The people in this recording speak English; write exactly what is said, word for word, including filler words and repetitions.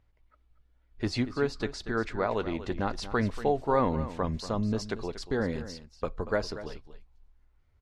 His Eucharistic spirituality did not spring full-grown from some mystical experience, but progressively.